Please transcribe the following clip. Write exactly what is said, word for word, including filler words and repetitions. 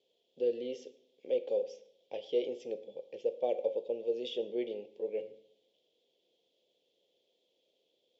The Lee's Macaws are here in Singapore as a part of a conservation breeding program.